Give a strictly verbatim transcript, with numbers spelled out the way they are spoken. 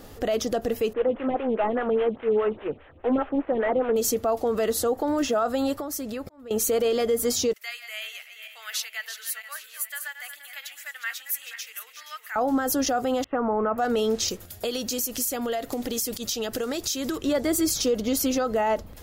Prédio da Prefeitura de Maringá na manhã de hoje. Uma funcionária municipal conversou com o jovem e conseguiu convencer ele a desistir da ideia. Com a chegada dos socorristas, a técnica de enfermagem se retirou do local, mas o jovem a chamou novamente. Ele disse que se a mulher cumprisse o que tinha prometido, ia desistir de se jogar.